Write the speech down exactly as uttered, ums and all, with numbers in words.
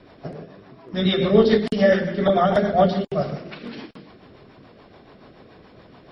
मेरी अप्रोच इतनी है कि मैं वहां तक पहुंच नहीं पाता।